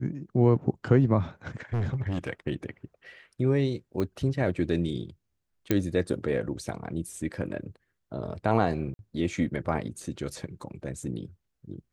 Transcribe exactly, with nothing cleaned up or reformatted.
嗯我我可以吗？可以吗？可以的，可以的，可以的。因为我听起来，我觉得你就一直在准备的路上啊，你只是可能呃，当然也许没办法一次就成功，但是你你